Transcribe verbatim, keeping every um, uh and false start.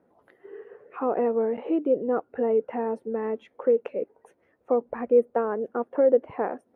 However, he did not play Test match cricket for Pakistan after the Test.